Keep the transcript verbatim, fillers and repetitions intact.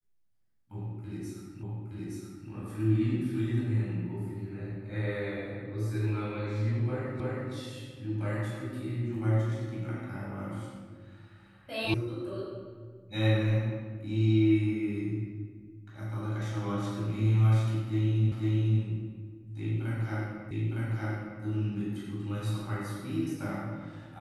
Bom, beleza. Bom, beleza. Vamos lá. Fluir, fluir mesmo, conferir, né? É, você não é uma Gilbert. Gilbert, porque Gilbert tinha que ir pra cá, eu acho. Tempo todo. É, né? E a tal da cachalote também, eu acho que tem, tem, tem pra cá, tem pra cá também. Tipo, não é só a parte suíça, tá?